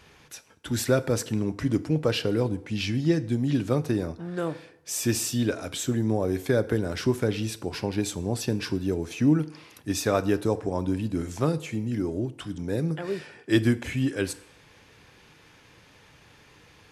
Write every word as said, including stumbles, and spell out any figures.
Tout cela parce qu'ils n'ont plus de pompe à chaleur depuis juillet deux mille vingt et un. Non. Cécile, absolument, avait fait appel à un chauffagiste pour changer son ancienne chaudière au fioul et ses radiateurs pour un devis de vingt-huit mille euros tout de même. Ah oui. Et depuis, elle...